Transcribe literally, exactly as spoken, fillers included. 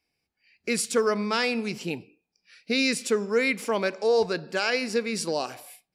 is to remain with him. He is to read from it all the days of his life.